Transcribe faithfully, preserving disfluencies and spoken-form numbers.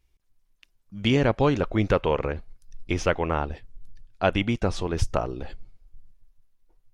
Vi era poi la quinta torre, esagonale, adibita a sole stalle.